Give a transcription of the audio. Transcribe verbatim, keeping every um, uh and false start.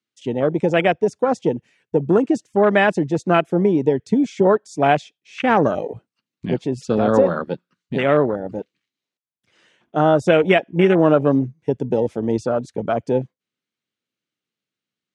there because I got this question. The Blinkist formats are just not for me. They're too short slash shallow, yeah, which is so they're aware it. of it. Yeah. They are aware of it. Uh, so yeah, neither one of them hit the bill for me. So I'll just go back to